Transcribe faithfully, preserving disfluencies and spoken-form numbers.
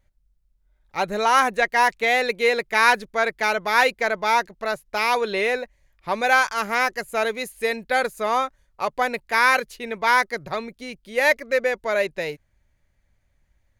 अधलाह जकाँ कयल गेल काज पर कार्रवाई करबाक प्रस्ताव लेल हमरा अहाँक सर्विस सेंटरसँ अपन कार छीनबाक धमकी किएक देबय पड़ैत अछि?